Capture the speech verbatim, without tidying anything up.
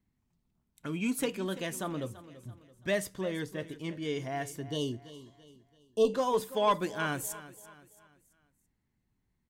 And when you take a look at some of the best players that the N B A has today, it goes far beyond